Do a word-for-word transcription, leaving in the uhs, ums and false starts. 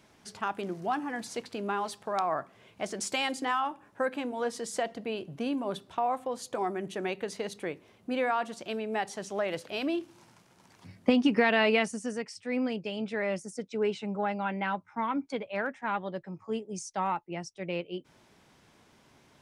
topping one hundred sixty miles per hour. As it stands now, Hurricane Melissa is set to be the most powerful storm in Jamaica's history. Meteorologist Amy Metz has the latest. Amy? Thank you, Greta. Yes, this is extremely dangerous. The situation going on now prompted air travel to completely stop yesterday at eight.